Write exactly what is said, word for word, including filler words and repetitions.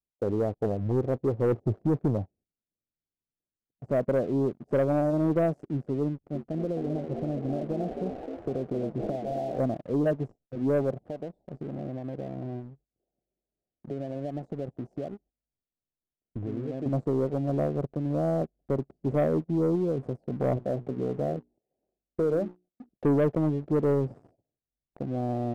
sería como muy rápido saber si sí o si no. O sea, pero y será como bonitas y seguir intentándolo con una persona que no conozco, pero que quizá, bueno, ella que se vio por fotos, así como de manera, de una manera más superficial, y no se dio como la oportunidad, porque quizá de aquí o ahí, eso se puede estar equivocado, pero tú igual como que quieres, como,